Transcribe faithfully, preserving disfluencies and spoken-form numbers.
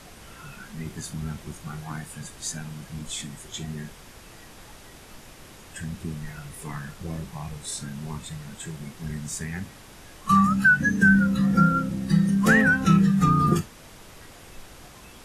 I made this one up with my wife as we sat on the beach in Virginia, drinking out of our water bottles and watching our children play in the sand.